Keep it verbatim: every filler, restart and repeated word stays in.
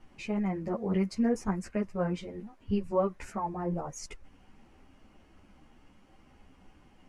and the original Sanskrit version he worked from are lost.